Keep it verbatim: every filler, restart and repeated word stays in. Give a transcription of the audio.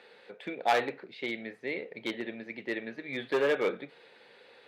Tüm aylık şeyimizi, gelirimizi, giderimizi bir yüzdelere böldük.